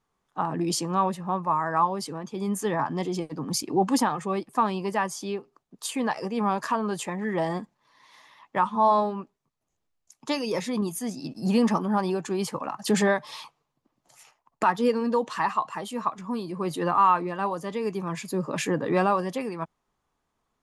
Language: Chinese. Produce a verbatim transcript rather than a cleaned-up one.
啊，旅行啊，我喜欢玩，然后我喜欢贴近自然的这些东西。我不想说放一个假期去哪个地方看到的全是人，然后这个也是你自己一定程度上的一个追求了，就是把这些东西都排好、排序好之后，你就会觉得啊，原来我在这个地方是最合适的，原来我在这个地方。